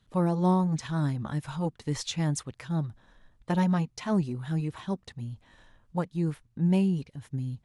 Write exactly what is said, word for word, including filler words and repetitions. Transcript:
For a long time I've hoped this chance would come, that I might tell you how you've helped me, what you've made of me,